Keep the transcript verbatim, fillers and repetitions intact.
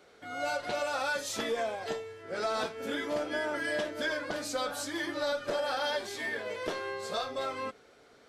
Τρίγωνε με τέρμες αψίλα τα ράξια.